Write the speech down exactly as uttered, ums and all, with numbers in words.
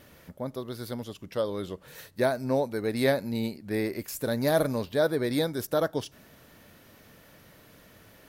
¿Cuántas veces hemos escuchado eso? Ya no debería ni de extrañarnos, ya deberían de estar acostumbrados.